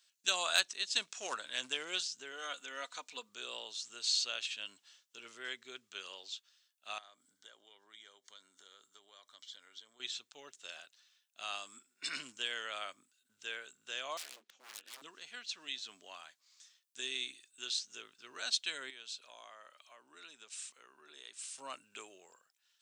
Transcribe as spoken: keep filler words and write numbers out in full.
No, it's important, and there is there are there are a couple of bills this session that are very good bills um, that will reopen the, the welcome centers, and we support that. Um, they're um, they're they are important. Here's the reason why. The this the, the rest areas are are really the really a front door